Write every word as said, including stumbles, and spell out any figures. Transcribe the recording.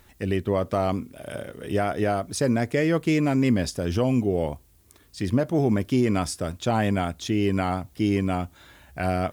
Eli tuota, ja, ja sen näkee jo Kiinan nimestä, Zhongguo. Siis me puhumme Kiinasta, China, China, Kiina.